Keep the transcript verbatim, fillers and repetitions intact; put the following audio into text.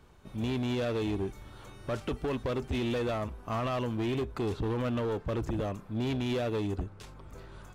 நீ நீயாக இரு. பட்டுப்போல் பருத்தி இல்லைதான், ஆனாலும் வெயிலுக்கு சுகமென்னவோ பருத்திதான். நீ நீயாக இரு.